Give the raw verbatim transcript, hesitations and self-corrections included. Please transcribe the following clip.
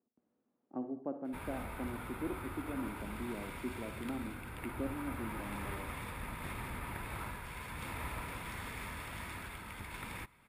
Algú pot pensar que en el futur possiblement canvia el cicle econòmic i tornen a tindre un valor.